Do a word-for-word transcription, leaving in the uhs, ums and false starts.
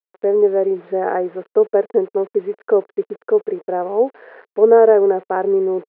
pevne verím, že aj so sto percent fyzickou, psychickou prípravou ponárajú na pár minút